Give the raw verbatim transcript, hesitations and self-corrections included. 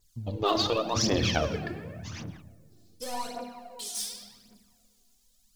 Bundan sonra nasıl yaşardık?